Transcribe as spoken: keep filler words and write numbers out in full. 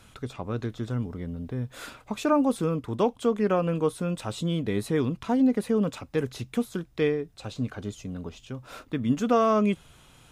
어떻게 잡아야 될지 잘 모르겠는데 확실한 것은 도덕적이라는 것은 자신이 내세운 타인에게 세우는 잣대를 지켰을 때 자신이 가질 수 있는 것이죠. 근데 민주당이